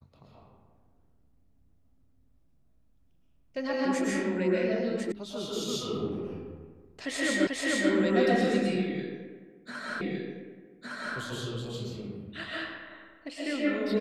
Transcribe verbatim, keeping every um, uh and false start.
但它不是哺乳类的，它就是它是是哺乳类的呀，它是它是哺乳类，那就是鲸鱼。不是不是鲸鱼。它是哺乳